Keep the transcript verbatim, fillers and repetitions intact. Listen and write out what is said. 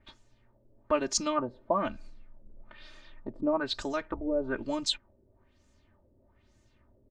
but it's not as fun. It's not as collectible as it once